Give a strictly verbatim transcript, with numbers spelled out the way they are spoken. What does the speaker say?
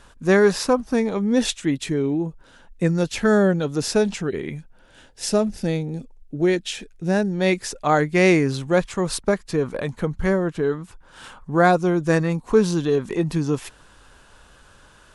There is something of mystery, too, in the turn of the century, something which then makes our gaze retrospective and comparative rather than inquisitive into the